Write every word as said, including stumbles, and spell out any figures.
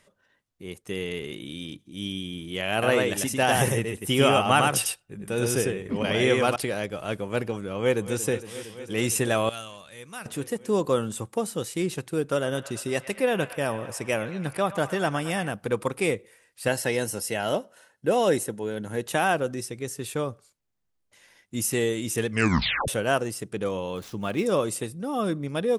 Este, y, y agarra y la cita de testigo a Marge. Entonces, bueno, ahí viene Marge a, a comer con Homero. Entonces le dice el abogado, eh, Marge, ¿usted estuvo con su esposo? Sí, yo estuve toda la noche. Y dice, ¿y hasta qué hora nos quedamos? Se quedaron. Y nos quedamos hasta las tres de la mañana. ¿Pero por qué? ¿Ya se habían saciado? No, dice, porque nos echaron, dice, qué sé yo. Y se, y se le me a llorar, dice, pero su marido, dice, no, mi marido